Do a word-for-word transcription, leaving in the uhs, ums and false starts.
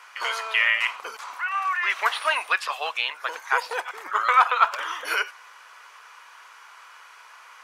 Who's gay? Leaf, weren't you playing Blitz the whole game? Like the past two